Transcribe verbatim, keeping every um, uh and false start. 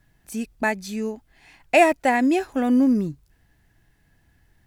tikpadziwo, eya ta míexlɔ nu mi.